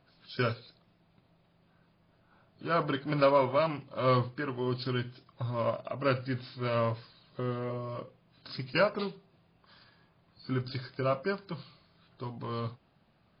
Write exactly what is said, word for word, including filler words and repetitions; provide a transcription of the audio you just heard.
счастья. Я бы рекомендовал вам э, в первую очередь э, обратиться в э, психиатров или психотерапевтов, чтобы